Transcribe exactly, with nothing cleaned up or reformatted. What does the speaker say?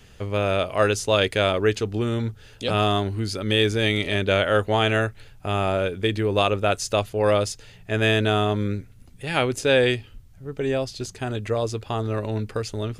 of uh, artists like uh, Rachel Bloom, yep. um, who's amazing, and uh, Eric Weiner. Uh, they do a lot of that stuff for us. And then, um, yeah, I would say everybody else just kind of draws upon their own personal influence.